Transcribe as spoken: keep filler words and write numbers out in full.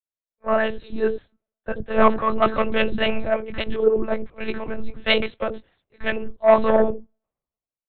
Well, I see is that they are of course not convincing. Um, you can do like really convincing fakes, but you can also